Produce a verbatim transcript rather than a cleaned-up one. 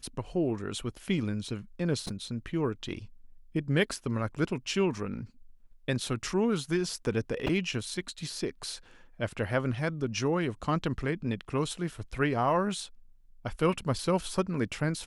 its beholders with feelings of innocence and purity. It makes them like little children. And so true is this that at the age of sixty-six, after having had the joy of contemplating it closely for three hours, I felt myself suddenly transformed